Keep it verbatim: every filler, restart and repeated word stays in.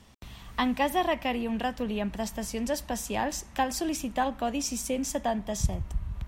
En cas de requerir un ratolí amb prestacions especials, cal sol·licitar el codi sis-cents setanta-set.